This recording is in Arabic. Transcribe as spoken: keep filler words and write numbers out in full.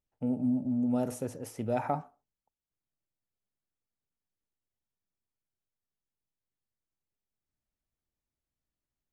م- م- ممارسة السباحة.